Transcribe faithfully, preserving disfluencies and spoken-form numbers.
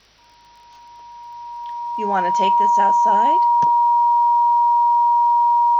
You want to take this outside?